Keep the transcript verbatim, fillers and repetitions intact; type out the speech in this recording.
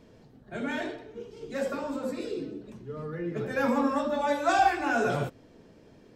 Amén. Ya estamos así. El teléfono no te va a ayudar en nada.